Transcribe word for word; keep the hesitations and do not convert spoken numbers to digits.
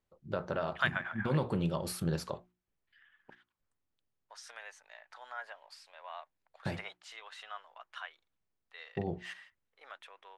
だったら、はいはいはいはい。どの国がおすすめですか？おすすめですね。東南アジアのおすすめは、個人的にはい。一押しなのはタイで、お、今ちょうど